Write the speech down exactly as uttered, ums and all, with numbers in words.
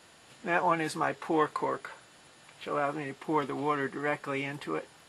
That one is my pour cork, which allows me to pour the water directly into it.